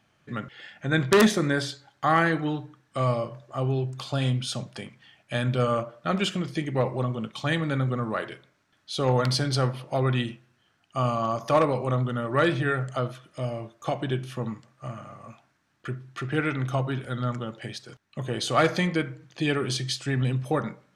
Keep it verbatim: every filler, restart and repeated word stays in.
And then based on this, I will uh, I will claim something. And uh, I'm just going to think about what I'm going to claim, and then I'm going to write it. So, and since I've already uh, thought about what I'm going to write here, I've uh, copied it from, uh, pre prepared it and copied, and then I'm going to paste it. Okay, so I think that theater is extremely important.